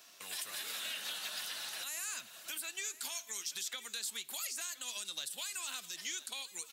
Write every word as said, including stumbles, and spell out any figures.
I am. There's a new cockroach discovered this week. Why is that not on the list? Why not have the new cockroach?